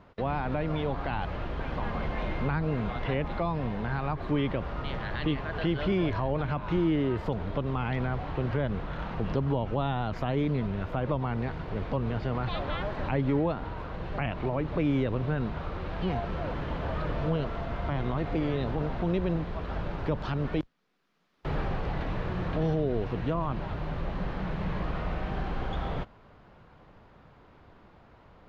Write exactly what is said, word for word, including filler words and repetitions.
ว่าได้มีโอกาสนั่งเทสกล้องนะฮะแล้วคุยกับพี่พี่เขานะครับที่ส่งต้นไม้นะเพื่อนๆผมจะบอกว่าไซส์หนึ่งไซส์ประมาณเนี้ยอย่างต้นเนี้ยใช่ไหมอายุอ่ะแปดร้อยปีอ่ะเพื่อนๆเนี่ยเมื่อแปดร้อยปีเนี่ยพวกพวกนี้เป็นเกือบพันปีโอ้โหสุดยอด